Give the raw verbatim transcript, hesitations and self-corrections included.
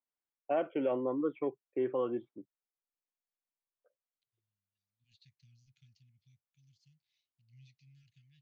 Her türlü anlamda çok keyif alabilirsin. Hashtag tarzı kaliteli bir kulaklık alırsan müzik dinlerken bile